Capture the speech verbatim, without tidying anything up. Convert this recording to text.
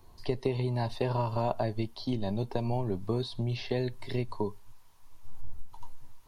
Caterina Ferrara avec qui il a notamment le boss Michel Greco.